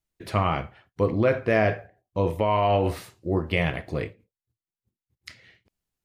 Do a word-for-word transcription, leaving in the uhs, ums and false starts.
time, but let that evolve organically.